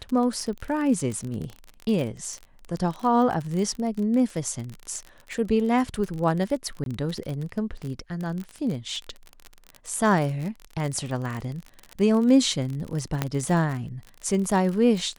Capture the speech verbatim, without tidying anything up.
most surprises me is that a hall of this magnificence should be left with one of its windows incomplete and unfinished. "Sire," answered Aladdin, "the omission was by design, since I wished